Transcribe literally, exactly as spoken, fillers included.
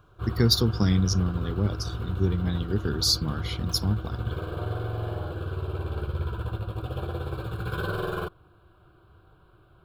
The coastal plain is normally wet, including many rivers, marsh, and swampland.